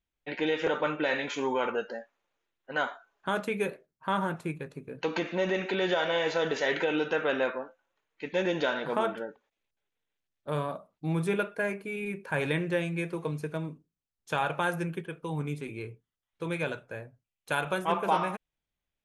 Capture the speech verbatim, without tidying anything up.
इनके लिए फिर अपन प्लानिंग शुरू कर देते हैं, है ना? हाँ ठीक है। हाँ हाँ ठीक है ठीक है। तो कितने दिन के लिए जाना है ऐसा डिसाइड कर लेते हैं पहले अपन। कितने दिन जाने का बोल हाँ, रहे हैं? अ, मुझे लगता है कि थाईलैंड जाएंगे तो कम से कम चार पांच दिन की ट्रिप तो होनी चाहिए। तुम्हें क्या लगता है, चार पाँच हाँ दिन का पा, समय है?